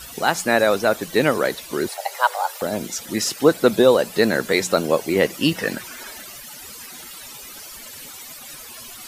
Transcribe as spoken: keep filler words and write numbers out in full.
Last night I was out to dinner, writes Bruce, with a couple of friends. We split the bill at dinner based on what we had eaten.